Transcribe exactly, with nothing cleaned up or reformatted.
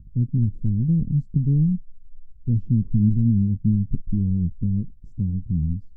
Like my father? Asked the boy, flushing crimson and looking up at Pierre with bright, ecstatic eyes.